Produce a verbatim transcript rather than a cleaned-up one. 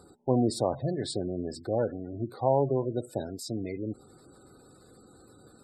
When we saw Henderson in his garden, he called over the fence and made him